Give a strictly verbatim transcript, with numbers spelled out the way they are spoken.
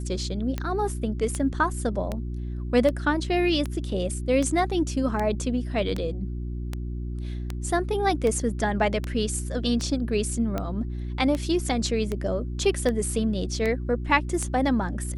superstition, we almost think this impossible. Where the contrary is the case, there is nothing too hard to be credited. Something like this was done by the priests of ancient Greece and Rome, and a few centuries ago, tricks of the same nature were practiced by the monks